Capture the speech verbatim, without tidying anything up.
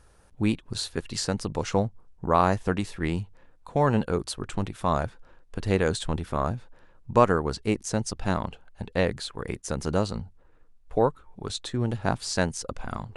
Wheat was fifty cents a bushel, rye thirty-three, corn and oats were twenty-five, potatoes twenty-five, butter was eight cents a pound, and eggs were eight cents a dozen. Pork was two and a half cents a pound.